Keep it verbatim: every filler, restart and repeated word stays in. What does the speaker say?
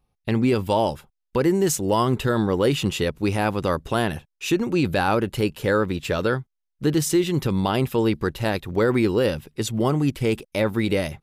and we evolve. But in this long-term relationship we have with our planet, shouldn't we vow to take care of each other? The decision to mindfully protect where we live is one we take every day.